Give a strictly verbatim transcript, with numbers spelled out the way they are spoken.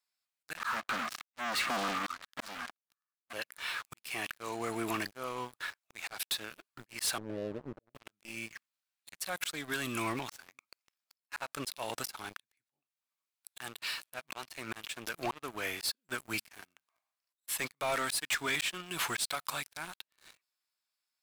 that happens as human beings, that we can't go where we want to go, we have to be somewhere that we don't want to be. It's actually a really normal thing. It happens all the time to people. And that Bhante mentioned that one of the ways that we can think about our situation if we're stuck like that